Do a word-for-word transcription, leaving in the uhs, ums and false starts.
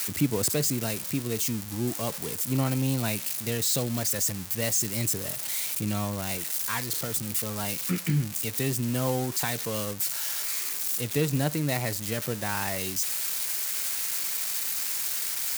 the people, especially like people that you grew up with. You know what I mean? Like there's so much that's invested into that. You know, like I just personally feel like if there's no type of, if there's nothing that has jeopardized